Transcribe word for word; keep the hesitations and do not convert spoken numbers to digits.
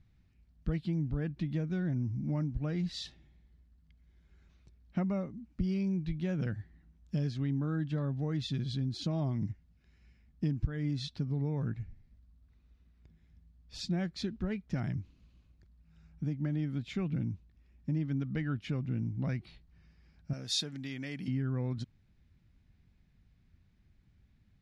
breaking bread together in one place? How about being together as we merge our voices in song, in praise to the Lord? Snacks at break time. I think many of the children, and even the bigger children, like uh, seventy and eighty year olds,